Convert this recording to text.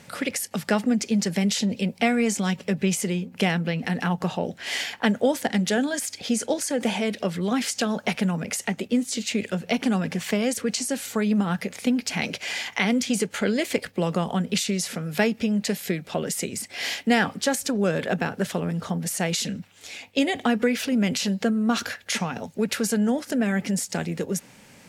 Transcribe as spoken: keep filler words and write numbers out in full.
critics of government intervention in areas like obesity, gambling and alcohol. An author and journalist, he's also the head of lifestyle economics at the Institute of Economic Affairs, which is a free market think tank. And he's a prolific blogger on issues from vaping to food policies. Now, just a word about the following conversation. In it, I briefly mentioned the Muck trial, which was a North American study that was